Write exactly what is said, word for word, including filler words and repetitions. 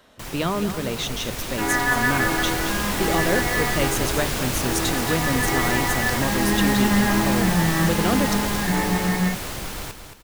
beyond relationships based on marriage. The other replaces references to women's lives and a mother's duty in the home with an undertone